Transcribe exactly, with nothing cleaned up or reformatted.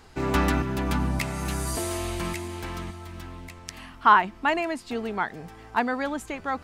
Hi, my name is Julie Martin. I'm a real estate broker